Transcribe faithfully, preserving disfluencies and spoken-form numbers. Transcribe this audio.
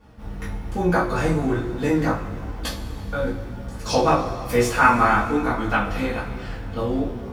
พุ่งกับก็ให้กูเล่นกับเออเขาแบบเฟซไทม์มาพุ่งกับอยู่ต่างประเทศอ่ะแล้ว